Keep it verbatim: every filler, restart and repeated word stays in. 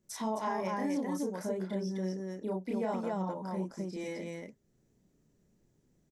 超 I， 但是我是可以，就是有必要的话，我可以直接